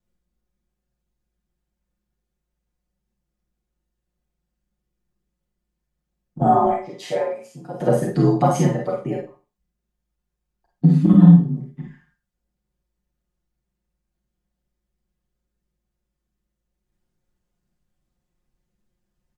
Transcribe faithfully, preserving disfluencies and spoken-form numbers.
Ay, qué chévere. Encontraste tu pasión deportiva.